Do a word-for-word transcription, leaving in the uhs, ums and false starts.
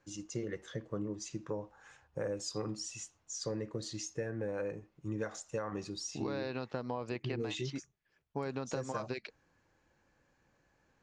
visiter. Elle est très connue aussi pour euh, son, son écosystème euh, universitaire, mais aussi Ouais, notamment avec technologique. M I T. Ouais, C'est notamment ça. avec